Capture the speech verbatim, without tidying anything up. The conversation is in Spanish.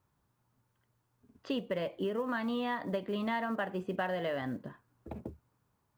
Chipre y Rumanía declinaron participar del evento.